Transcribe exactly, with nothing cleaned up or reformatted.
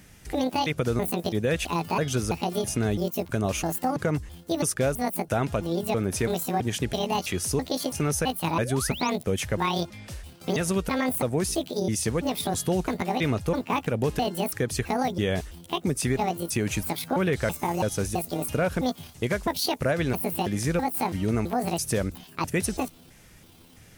комментарий под анонсом передач, а также заходить на YouTube-канал Шостолком и высказываться там под видео на тему сегодняшней передачи. Ссылки ищите на сайте радиосафм точка бай. Меня зовут Роман Савосик, и сегодня в Шостолком поговорим о том, как работает детская психология, как мотивировать детей учиться в школе, как справляться с детскими страхами и как вообще правильно социализироваться в юном возрасте. Ответит